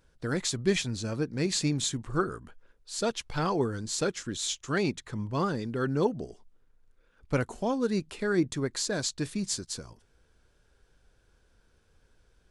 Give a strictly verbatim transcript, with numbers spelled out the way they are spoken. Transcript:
Their exhibitions of it may seem superb. Such power and such restraint combined are noble. But a quality carried to excess defeats itself.